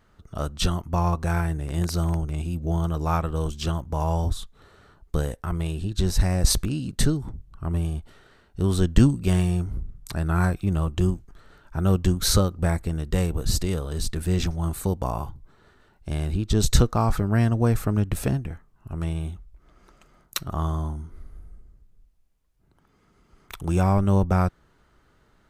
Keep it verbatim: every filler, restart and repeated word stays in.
a jump ball guy in the end zone, and he won a lot of those jump balls. But I mean, he just had speed too. I mean, it was a Duke game, and I, you know, Duke. I know Duke sucked back in the day, but still, it's Division One football, and he just took off and ran away from the defender. I mean, um, we all know about